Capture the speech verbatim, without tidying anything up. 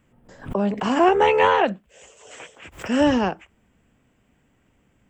Und oh mein Gott!